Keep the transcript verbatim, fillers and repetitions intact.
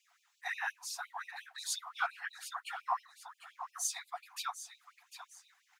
And so we're going to do some cutting here, some cutting here, some cutting here. Let's see if I can tell, see if I can tell, see if I can tell.